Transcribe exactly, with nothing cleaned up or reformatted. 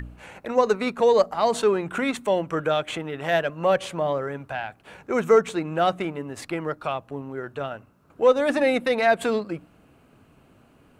And while the V-Cola also increased foam production, it had a much smaller impact. There was virtually nothing in the skimmer cup when we were done. Well, there isn't anything absolutely